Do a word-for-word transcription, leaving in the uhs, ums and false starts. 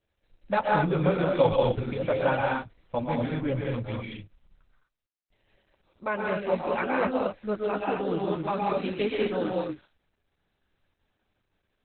Đáp ứng được các yêu cầu của thực tiễn đặt ra, phóng viên Nguyễn Nguyên thông tin. Ban về phía dự án luật, luật pháp sửa đổi, bảo hiểm y tế sửa đổi.